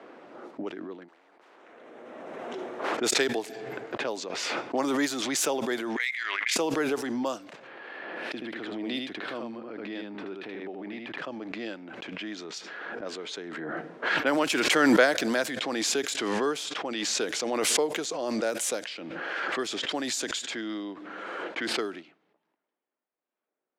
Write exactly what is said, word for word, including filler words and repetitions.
what it really means. This table tells us. One of the reasons we celebrate it regularly, we celebrate it every month, is because we need to come again to the table. We need to come again to Jesus as our Savior. And I want you to turn back in Matthew twenty-six to verse twenty-six. I want to focus on that section, verses twenty-six to thirty.